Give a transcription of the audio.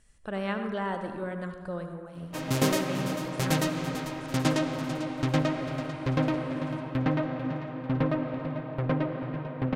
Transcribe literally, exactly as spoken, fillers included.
But I am glad that you are not going away.